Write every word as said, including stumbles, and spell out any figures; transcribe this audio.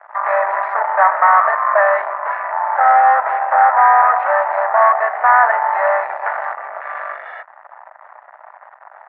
Kielich szukam mamy swej, kto mi pomoże, nie mogę znaleźć jej.